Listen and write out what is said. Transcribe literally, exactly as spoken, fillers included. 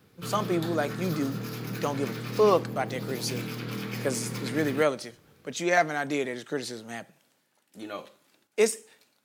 Some people, like you do, don't give a fuck about that criticism because it's really relative. But you have an idea that there's criticism happening. You know. It's